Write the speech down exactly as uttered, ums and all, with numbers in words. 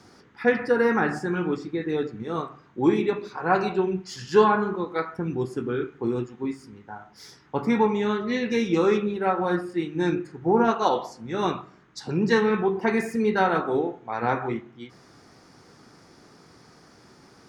팔 절의 말씀을 보시게 되어지면 오히려 바락이 좀 주저하는 것 같은 모습을 보여주고 있습니다. 어떻게 보면 일개 여인이라고 할 수 있는 드보라가 없으면 전쟁을 못하겠습니다라고 말하고 있기